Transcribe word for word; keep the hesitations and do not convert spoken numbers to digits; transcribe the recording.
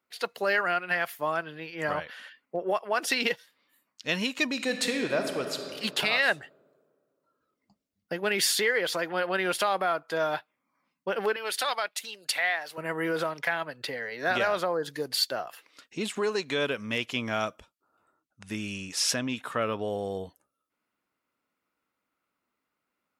to play around and have fun, and he, you know, right. w- once he and he can be good too. That's what's he tough. Can. Like when he's serious, like when when he was talking about uh, when when he was talking about Team Taz, whenever he was on commentary, that yeah. that was always good stuff. He's really good at making up the semi-credible